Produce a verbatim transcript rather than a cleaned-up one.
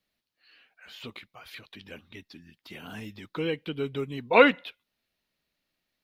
Elle s'occupa surtout d'enquêtes de terrain et de collecte de données brutes.